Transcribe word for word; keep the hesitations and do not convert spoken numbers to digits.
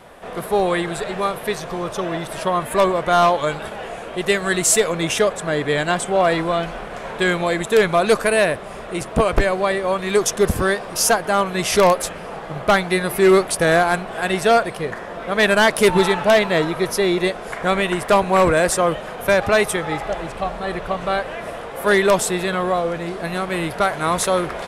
Before he was he weren't physical at all. He used to try and float about, and he didn't really sit on his shots maybe, and that's why he weren't doing what he was doing. But look at there, he's put a bit of weight on. He looks good for it. He sat down on his shot and banged in a few hooks there, and and he's hurt the kid. I mean, and that kid was in pain there. You could see he didn't. You know what I mean? He's done well there. So fair play to him. He's he's come, made a comeback, three losses in a row, and he and you know what I mean? He's back now. So.